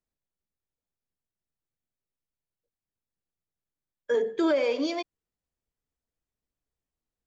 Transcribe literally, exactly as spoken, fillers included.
呃，对，因为